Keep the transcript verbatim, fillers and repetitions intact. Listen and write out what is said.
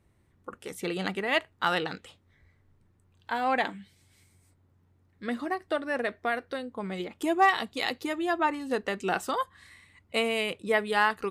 porque si alguien la quiere ver, adelante. Ahora, mejor actor de reparto en comedia. Aquí, había, aquí, aquí había varios de Ted Lasso. Eh, y había, creo